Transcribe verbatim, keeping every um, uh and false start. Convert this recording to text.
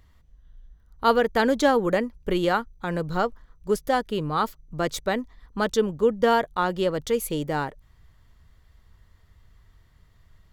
அவர் தனுஜாவுடன் பிரியா, அனுபவ், குஸ்தாகி மாஃப், பச்பன் மற்றும் குட்-தார் ஆகியவற்றை செய்தார்.